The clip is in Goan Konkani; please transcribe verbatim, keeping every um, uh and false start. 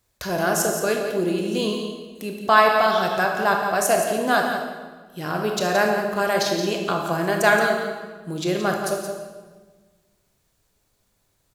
थरासकयल पुरिल्लीं तीं पायपां हाताक लागपासारकीं नात ह्या विचारान मुखार आशिल्लीं आव्हानां जाणून म्हजेर मातसो